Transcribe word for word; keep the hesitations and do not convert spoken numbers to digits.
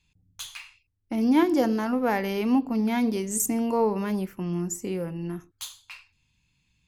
Ennyanja Nnalubaale y'emu ku nnyanja ezisinga obumanyifu mu nsi yonna.